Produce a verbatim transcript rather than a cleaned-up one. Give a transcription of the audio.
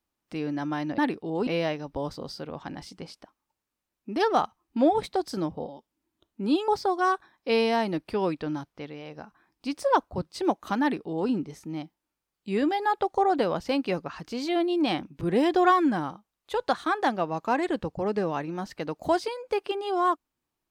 っていう名前のかなり多い エーアイ が暴走するお話でした。では、もう一つの方。人こそが エーアイ の脅威となっている映画。実はこっちもかなり多いんですね。有名なところではせんきゅうひゃくはちじゅうにねん、ブレードランナー。ちょっと判断が分かれるところではありますけど、個人的には